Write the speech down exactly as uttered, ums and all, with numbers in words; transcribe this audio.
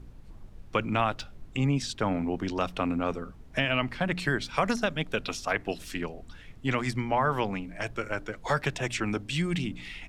but not any stone will be left on another. And I'm kind of curious, how does that make that disciple feel? You know, he's marveling at the at the architecture and the beauty,